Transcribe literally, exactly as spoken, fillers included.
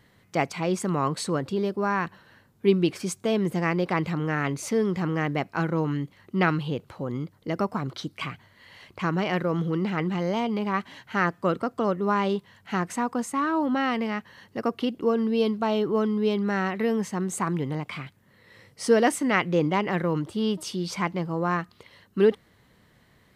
จะใช้สมองส่วนที่เรียกว่า Limbic System นะคะในการทำงานซึ่งทำงานแบบอารมณ์นำเหตุผลแล้วก็ความคิดค่ะทำให้อารมณ์หุนหันพลันแล่นนะคะหากโกรธก็โกรธไวหากเศร้าก็เศร้ามากนะคะแล้วก็คิดวนเวียนไปวนเวียนมาเรื่องซ้ำๆอยู่นั่นแหละค่ะส่วนลักษณะเด่นด้านอารมณ์ที่ชี้ชัดนะคะว่ามนุษย์